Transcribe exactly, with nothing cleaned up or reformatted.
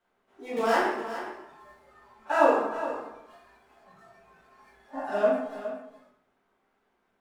You what? Oh. Uh-oh.